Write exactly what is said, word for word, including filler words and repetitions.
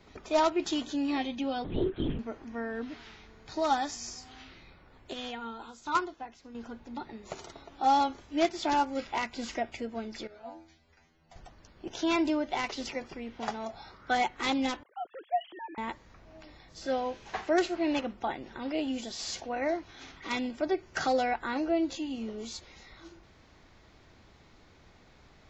Today I'll be teaching you how to do a linking verb plus a uh, sound effects when you click the buttons. Uh, we have to start off with ActionScript two point oh. You can do with ActionScript three point oh, but I'm not that. So first we're going to make a button. I'm going to use a square, and for the color I'm going to use